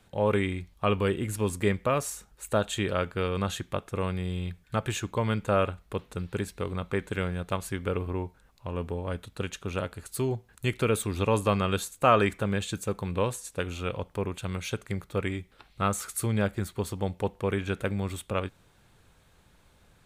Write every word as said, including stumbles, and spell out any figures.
Ori alebo aj Xbox Game Pass. Stačí, ak naši patróni napíšu komentár pod ten príspevok na Patreon a tam si vyberú hru alebo aj to tričko, že aké chcú. Niektoré sú už rozdané, ale stále ich tam je ešte celkom dosť, takže odporúčame všetkým, ktorí nás chcú nejakým spôsobom podporiť, že tak môžu spraviť.